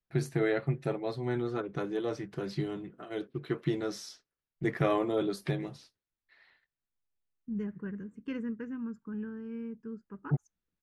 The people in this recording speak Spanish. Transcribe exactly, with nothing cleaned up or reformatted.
Pues te voy a contar más o menos a detalle la situación, a ver tú qué opinas de cada uno de los temas. De acuerdo. Si quieres, empecemos con lo de tus papás.